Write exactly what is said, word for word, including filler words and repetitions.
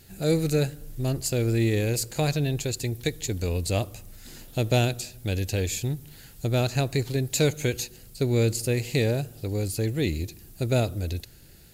Over the months, over the years, quite an interesting picture builds up about meditation, about how people interpret the words they hear, the words they read about meditation.